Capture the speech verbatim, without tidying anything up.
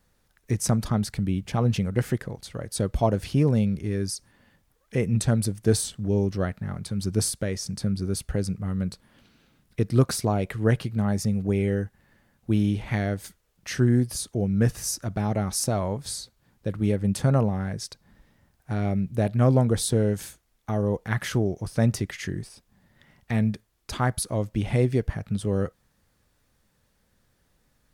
it sometimes can be challenging or difficult, right? So part of healing is, in terms of this world right now, in terms of this space, in terms of this present moment, it looks like recognizing where we have truths or myths about ourselves that we have internalized um, that no longer serve our actual authentic truth, and types of behavior patterns or